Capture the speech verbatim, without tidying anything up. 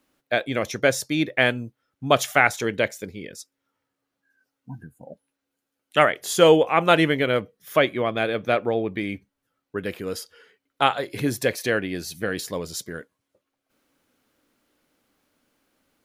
at, you know, at your best speed and much faster in dex than he is. Wonderful. All right, so I'm not even going to fight you on that. If that roll would be ridiculous. Uh, his dexterity is very slow as a spirit.